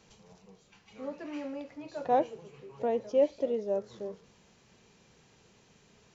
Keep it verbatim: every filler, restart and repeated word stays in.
как пройти авторизацию?